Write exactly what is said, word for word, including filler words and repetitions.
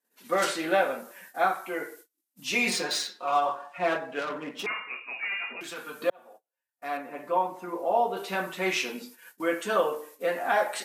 verse eleven, after Jesus uh, had uh, rejected the devil and had gone through all the temptations, we're told in Acts